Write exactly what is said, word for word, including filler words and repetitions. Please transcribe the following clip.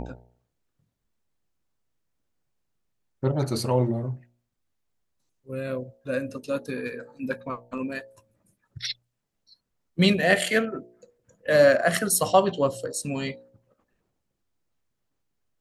رحلة إسراء والمعراج. واو، لا انت طلعت عندك معلومات. مين اخر آه اخر صحابي توفى اسمه ايه؟